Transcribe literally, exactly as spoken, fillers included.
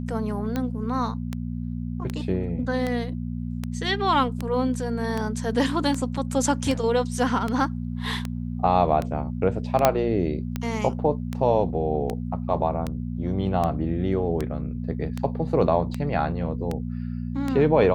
아니 없는구나. 하긴 그치. 근데 실버랑 브론즈는 제대로 된 서포터 잡기도 어렵지 않아? 아, 맞아. 그래서 차라리 네. 서포터 뭐 아까 말한 유미나 밀리오 이런 되게 서폿으로 나온 챔이 아니어도 응. 실버 이런